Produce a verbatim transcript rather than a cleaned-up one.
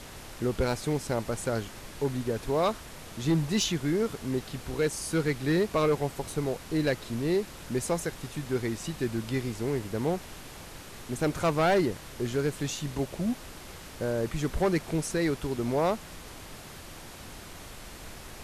L'opération, c'est un passage obligatoire. J'ai une déchirure, mais qui pourrait se régler par le renforcement et la kiné, mais sans certitude de réussite et de guérison, évidemment. Mais ça me travaille, je réfléchis beaucoup, euh, et puis je prends des conseils autour de moi.